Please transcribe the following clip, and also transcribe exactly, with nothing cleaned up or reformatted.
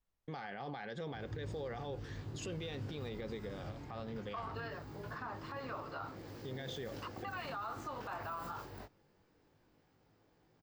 买，然后买了之后买了 Play 四，然后顺便订了一个这个他的那个 V R。哦，对，我看他有的，应该是有的。那个也要四五百刀呢。